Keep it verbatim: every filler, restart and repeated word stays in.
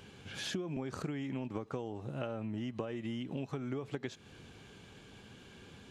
so mooi groei en ontwikkel um, hier by die ongelooflike